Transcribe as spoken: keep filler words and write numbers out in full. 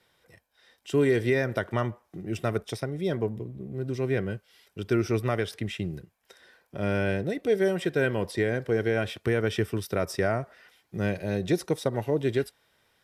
Nie. Czuję, wiem, tak mam, już nawet czasami wiem, bo, bo my dużo wiemy, że ty już rozmawiasz z kimś innym. No i pojawiają się te emocje, pojawia się, pojawia się frustracja. Dziecko w samochodzie, dziecko